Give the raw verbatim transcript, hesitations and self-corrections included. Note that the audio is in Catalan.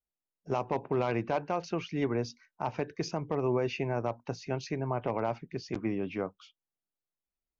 La popularitat dels seus llibres ha fet que se'n produeixin adaptacions cinematogràfiques i videojocs.